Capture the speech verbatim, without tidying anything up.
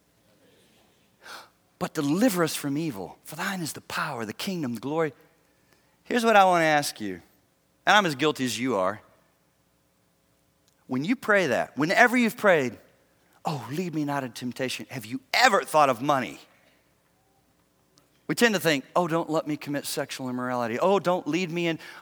But deliver us from evil. For thine is the power, the kingdom, the glory. Here's what I want to ask you. And I'm as guilty as you are. When you pray that, whenever you've prayed, oh, lead me not into temptation, have you ever thought of money? We tend to think, oh, don't let me commit sexual immorality. Oh, don't lead me in.